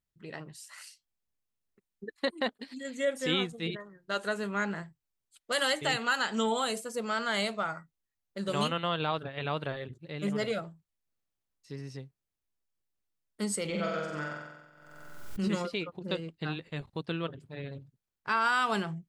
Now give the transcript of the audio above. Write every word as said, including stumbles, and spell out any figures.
cumplir años. Sí, es cierto, ya va a Sí, cumplir sí, años. La otra semana. Bueno, esta sí. semana. No, esta semana, Eva. El No, domingo. no, no, es la otra, es la otra, el, el ¿En lunes. serio? Sí, sí, sí. ¿En serio la otra semana? Sí, No, sí, sí, no justo sé. el, el- justo el lunes. eh, Ah, bueno.